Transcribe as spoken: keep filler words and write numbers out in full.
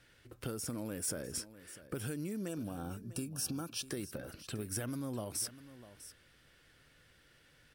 personal essays, but her new memoir digs much deeper to examine the loss